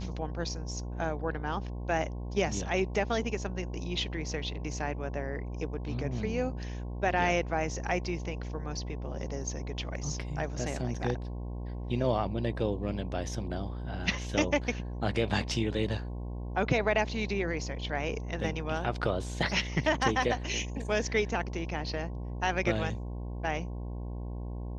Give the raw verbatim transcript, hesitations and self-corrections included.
with one person's uh, word of mouth. But yes, yeah. I definitely think it's something that you should research and decide whether it would be mm. good for you. But yeah. I advise, I do think for most people it is a good choice. Okay, I will say it like good. that. You know, I'm gonna go run and buy some now. Uh, so I'll get back to you later. Okay, right after you do your research, right? And Thank then you will. Of course. Take care. Well, it's great talking to you, Kasia. Have a good Bye. one. Bye.